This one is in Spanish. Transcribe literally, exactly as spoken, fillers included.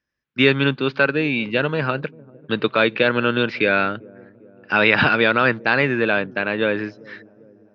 diez minutos tarde y ya no me dejaba entrar. Me tocaba ahí quedarme en la universidad. Había, había una ventana y desde la ventana yo a veces